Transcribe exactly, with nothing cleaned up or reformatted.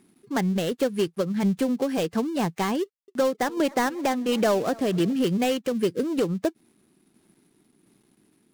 mạnh mẽ cho việc vận hành chung của hệ thống nhà cái. Go tám mươi tám đang đi đầu ở thời điểm hiện nay trong việc ứng dụng tất